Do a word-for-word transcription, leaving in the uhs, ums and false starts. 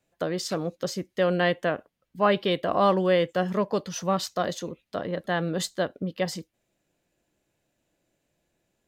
hoidettavissa, mutta sitten on näitä vaikeita alueita, rokotusvastaisuutta ja tämmöistä, mikä sitten